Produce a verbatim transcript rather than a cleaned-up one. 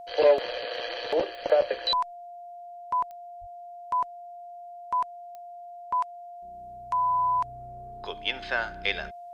Road traffic. Comienza el